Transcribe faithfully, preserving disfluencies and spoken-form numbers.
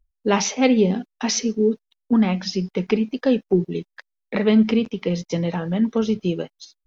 La sèrie ha sigut un èxit de crítica i públic, rebent crítiques generalment positives.